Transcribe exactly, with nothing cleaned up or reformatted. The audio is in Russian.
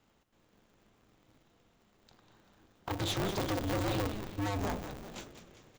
А почему ты тут говорил назад?